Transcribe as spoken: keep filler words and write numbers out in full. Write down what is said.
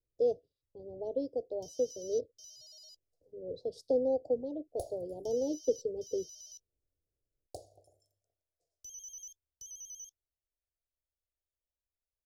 で、あの悪いことはせずに、あのそう人の困ることをやらないって決めてい